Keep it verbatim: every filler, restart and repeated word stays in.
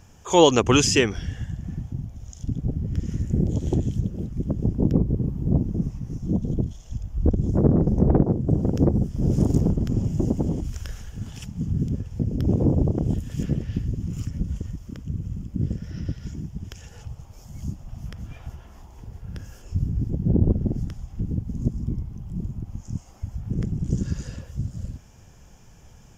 Холодно, плюс семь.